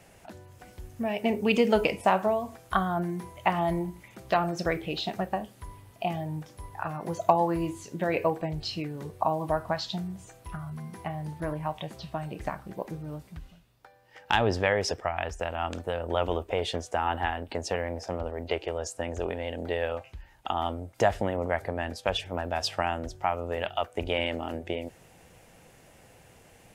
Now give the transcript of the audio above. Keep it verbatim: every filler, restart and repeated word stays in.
Right, and we did look at several, um, and Don was very patient with us and uh, was always very open to all of our questions, um, and really helped us to find exactly what we were looking for. I was very surprised at um, the level of patience Don had, considering some of the ridiculous things that we made him do. Um, definitely would recommend, especially for my best friends, probably to up the game on being